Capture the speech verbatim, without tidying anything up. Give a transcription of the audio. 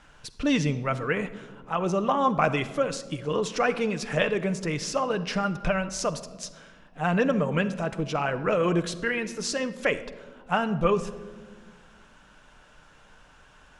Pleasing reverie, I was alarmed by the first eagle striking its head against a solid transparent substance, and in a moment that which I rode experienced the same fate, and both